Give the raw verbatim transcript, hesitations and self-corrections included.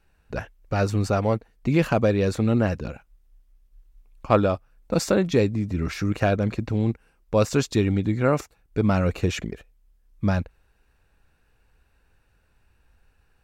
و از اون زمان دیگه خبری از اونا ندارم. حالا داستان جدیدی رو شروع کردم که تو اون بازداشت جریمی دوگرافت به مراکش میره. من